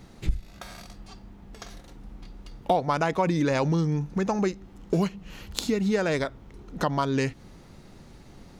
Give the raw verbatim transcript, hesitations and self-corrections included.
ออกมาได้ก็ดีแล้วมึงไม่ต้องไปโอ๊ยเครียดเหี้ยอะไรกับกับมันเลย